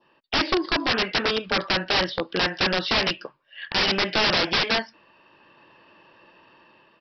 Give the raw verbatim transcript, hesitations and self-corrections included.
Es un componente muy importante del zooplancton oceánico, alimento de ballenas,